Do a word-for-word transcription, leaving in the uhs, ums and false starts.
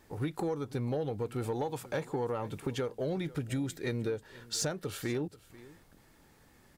recorded in mono but with a lot of echo around it, which are only produced in the center field,